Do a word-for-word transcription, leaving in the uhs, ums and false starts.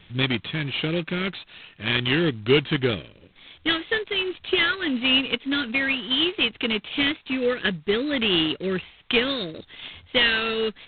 maybe ten shuttlecocks, and you're good to go. Now, if something's challenging, it's not very easy. It's going to test your ability or skill. So